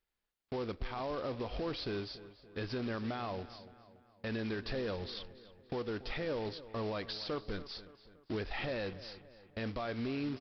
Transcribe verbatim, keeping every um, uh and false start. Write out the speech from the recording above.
For the power of the horses is in their mouths and in their tails. For their tails are like serpents with heads, and by means